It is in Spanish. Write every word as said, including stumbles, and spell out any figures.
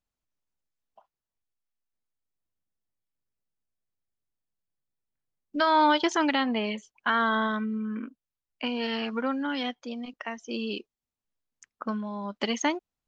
No, ya son grandes. Am, eh, Bruno ya tiene casi como tres años.